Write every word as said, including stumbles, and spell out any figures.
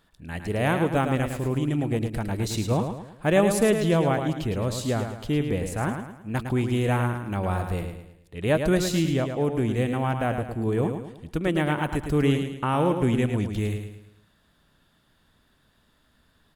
na njĩra ya gũthamĩra bũrũri-inĩ mũgeni kana gĩcigo harĩa ũcenjia wa ikĩro cia kĩmbeca na kwĩgĩra na wathe. Rĩrĩa tweciria ũndũire na wandandũku ũyũ, nĩ tũmenyaga atĩ tũrĩ a ũndũire mũingĩ.